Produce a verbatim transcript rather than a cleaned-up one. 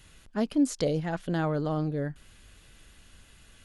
I can stay half an hour longer.